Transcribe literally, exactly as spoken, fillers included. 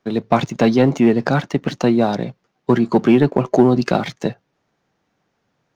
Le parti taglienti delle carte per tagliare o ricoprire qualcuno di carte.